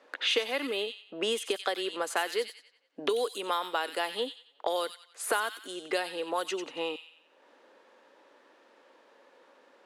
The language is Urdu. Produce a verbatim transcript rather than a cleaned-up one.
شہر میں بیس کے قریب مساجد، دو امام بارگاہیں اور سات عیدگاہیں موجود ہیں۔